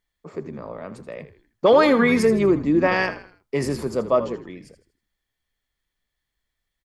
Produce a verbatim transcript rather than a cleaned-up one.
fifty milligrams a day. The only reason you would do that is if it's a budget reason.